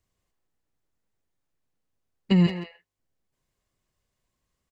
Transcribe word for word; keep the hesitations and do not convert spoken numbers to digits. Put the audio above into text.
Mhm.